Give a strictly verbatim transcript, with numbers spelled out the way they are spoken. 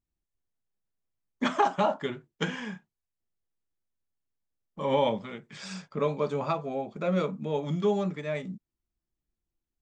그, 어, 그, 그런 거 좀 하고, 그 다음에 뭐 운동은 그냥